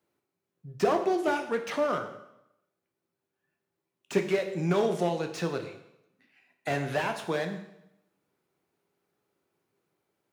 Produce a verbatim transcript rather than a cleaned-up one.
Double that return to get no volatility. And that's when